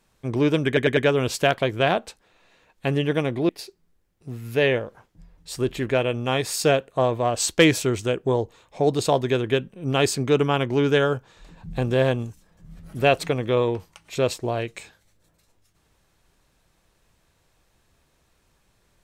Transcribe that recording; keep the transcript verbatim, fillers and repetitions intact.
and glue them together in a stack like that. And then you're going to glue it there so that you've got a nice set of uh, spacers that will hold this all together. Get a nice and good amount of glue there. And then that's going to go just like